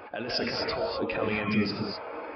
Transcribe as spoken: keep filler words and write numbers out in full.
Alyssa Cattle coming into this